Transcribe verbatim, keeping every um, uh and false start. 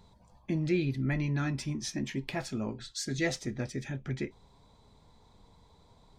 Indeed, many nineteenth century catalogues suggested that it had predicted